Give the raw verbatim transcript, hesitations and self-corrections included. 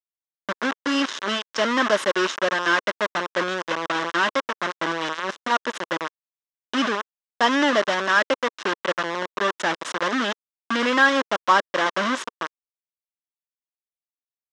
ಶ್ರೀ ಶ್ರೀ ಚನ್ನಬಸವೇಶ್ವರ ನಾಟಕ ಕಂಪನಿ ಎಂಬ ನಾಟಕ ಕಂಪನಿಯನ್ನು ಸ್ಥಾಪಿಸಿದರು. ಇದು ಕನ್ನಡದ ನಾಟಕ ಕ್ಷೇತ್ರವನ್ನು ಪ್ರೋತ್ಸಾಹಿಸುವಲ್ಲಿ ನಿರ್ಣಾಯಕ ಪಾತ್ರ ವಹಿಸಿತು.